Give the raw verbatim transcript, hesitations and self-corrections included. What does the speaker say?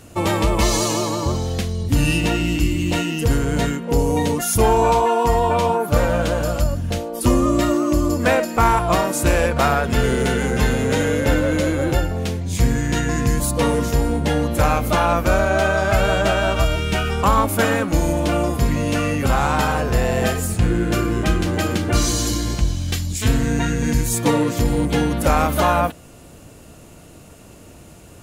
Guide au sauveur, tous mes pas en ses manieux, jusqu'au jour où ta faveur enfin m'ouvrira les yeux, jusqu'au jour où ta faveur